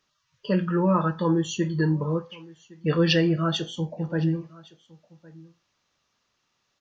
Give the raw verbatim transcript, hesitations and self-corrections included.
Quelle gloire attend Monsieur Lidenbrock et rejaillira sur son compagnon !